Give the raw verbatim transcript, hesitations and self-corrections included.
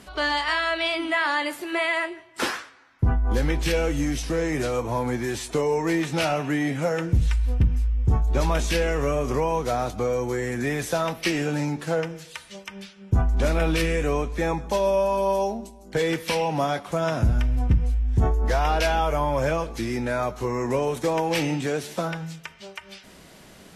But I'm an honest man. Let me tell you straight up, homie, this story's not rehearsed. Done my share of drogas, but with this I'm feeling cursed. Done a little tiempo, paid for my crime. Got out on healthy, now parole's going just fine.